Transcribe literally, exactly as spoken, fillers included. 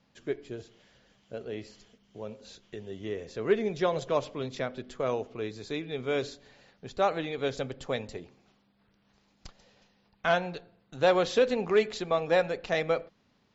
Scriptures at least once in the year. So reading in John's Gospel in chapter twelve, please, this evening in verse, we'll start reading at verse number twenty. And there were certain Greeks among them that came up